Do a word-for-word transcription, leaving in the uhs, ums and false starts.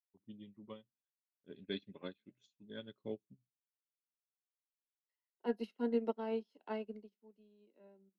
Immobilie in Dubai. Äh, in welchem Bereich würdest du gerne kaufen? Also, ich fand den Bereich eigentlich, wo die, ähm